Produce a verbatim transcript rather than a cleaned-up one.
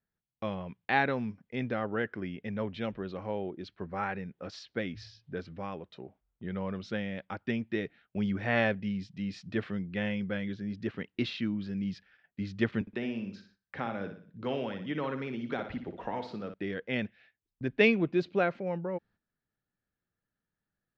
Um, Atom indirectly and No Jumper as a whole is providing a space that's volatile. You know what I'm saying? I think that when you have these these different gangbangers and these different issues and these these different things kind of going, you know what I mean? And you got people crossing up there. And the thing with this platform, bro,